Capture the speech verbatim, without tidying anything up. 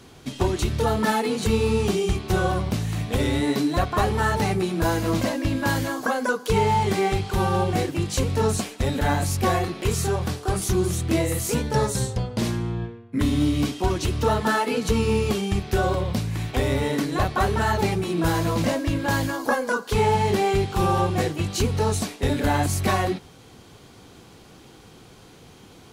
Pollito amarillito en la palma de mi mano, de mi mano. Cuando quiere comer bichitos, él rasca el piso con sus piecitos. Mi pollito amarillito en la palma de mi mano, de mi mano. Cuando quiere comer bichitos, él rasca el